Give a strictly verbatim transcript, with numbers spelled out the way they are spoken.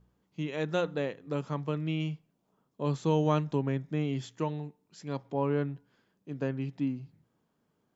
he added that the company also want to maintain its strong Singaporean identity